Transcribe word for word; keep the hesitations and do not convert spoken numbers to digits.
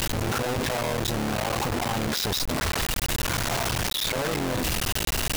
from grow towers and the aquaponic system. Uh, starting with